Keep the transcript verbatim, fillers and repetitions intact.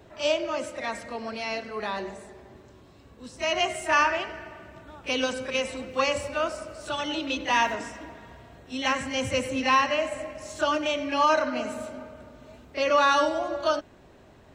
en nuestras comunidades rurales. Ustedes saben que los presupuestos son limitados y las necesidades son enormes, pero aún con